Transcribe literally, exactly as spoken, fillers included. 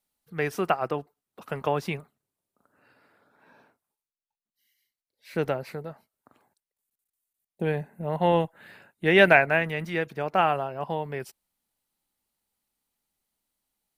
每次打都很高兴。是的，是的。对，然后爷爷奶奶年纪也比较大了，然后每次